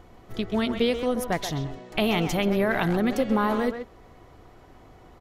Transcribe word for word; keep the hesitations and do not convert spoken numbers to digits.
Point vehicle inspection, and ten-year unlimited mileage.